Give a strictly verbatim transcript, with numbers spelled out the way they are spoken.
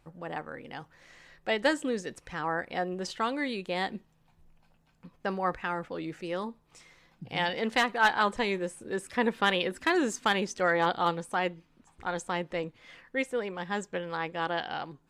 or whatever, you know. But it does lose its power, and the stronger you get, the more powerful you feel. Mm-hmm. And in fact, I, I'll tell you this, it's kind of funny. It's kind of this funny story on, on a side, on a side thing. Recently, my husband and I got a, um,